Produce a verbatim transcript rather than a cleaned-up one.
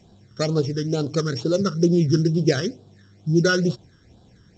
pharmacie dañ naan commerce la ndax dañuy jënd di jaay ñu daal di